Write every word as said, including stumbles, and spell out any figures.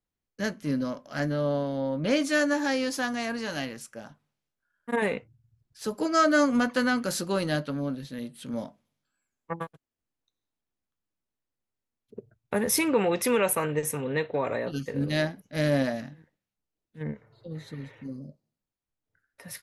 なんていうの、あの、メジャーな俳優さんがやるじゃないですか。はい。そこがなんまたなんかすごいなと思うんですね、いつも。あれ、シングも内村さんですもんね、コアラやっそうでてるの。すね。ええ。うん。そうそうそう。確